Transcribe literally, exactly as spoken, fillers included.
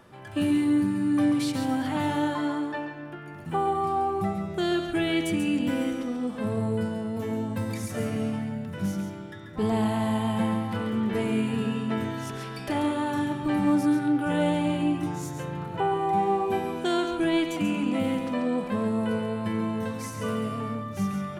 You shall have all the pretty little horses, black and bays, dapples and greys, all the pretty little horses.